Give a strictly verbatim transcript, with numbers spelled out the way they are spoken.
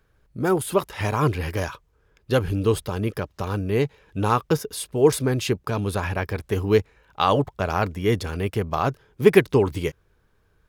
میں اس وقت حیران رہ گیا جب ہندوستانی کپتان نے ناقص اسپورٹس مین شپ کا مظاہرہ کرتے ہوئے آؤٹ قرار دیے جانے کے بعد وکٹ توڑ دیے۔